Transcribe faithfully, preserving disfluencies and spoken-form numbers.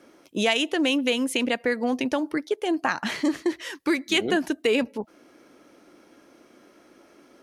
E aí também vem sempre a pergunta, então por que tentar? Por que uhum. tanto tempo?